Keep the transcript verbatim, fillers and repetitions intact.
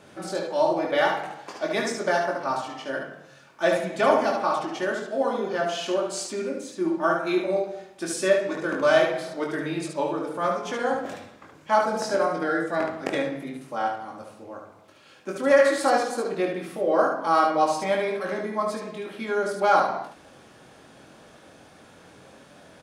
Sit all the way back against the back of the posture chair. If you don't have posture chairs, or you have short students who aren't able to sit with their legs, with their knees over the front of the chair, have them sit on the very front, again, feet flat on the floor. The three exercises that we did before, um, while standing, are going to be ones that you do here as well.